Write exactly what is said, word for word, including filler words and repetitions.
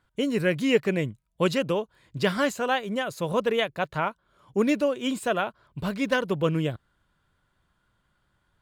ᱤᱧ ᱨᱟᱹᱜᱤ ᱟᱠᱟᱱᱟᱧ ᱚᱡᱮᱫᱚ ᱡᱟᱦᱟᱸᱭ ᱥᱟᱞᱟᱜ ᱤᱧᱟᱹᱜ ᱥᱚᱦᱚᱫ ᱨᱮᱭᱟᱜ ᱠᱟᱛᱷᱟ, ᱩᱱᱤ ᱫᱚ ᱤᱧ ᱥᱟᱞᱟᱜ ᱵᱷᱟᱹᱜᱤᱫᱟᱨ ᱫᱚ ᱵᱟᱹᱱᱩᱭᱟ ᱾